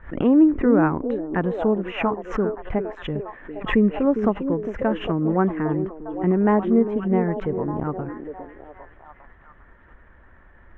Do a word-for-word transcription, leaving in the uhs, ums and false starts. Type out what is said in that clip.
and aiming throughout at a sort of shot silk texture between philosophical discussion on the one hand and imaginative narrative on the other.